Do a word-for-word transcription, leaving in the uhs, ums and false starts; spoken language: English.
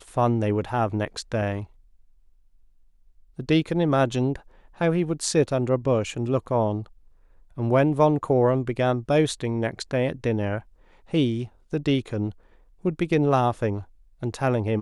fun they would have next day. The deacon imagined how he would sit under a bush and look on, and when Von Koren began boasting next day at dinner, he, the deacon, would begin laughing and telling him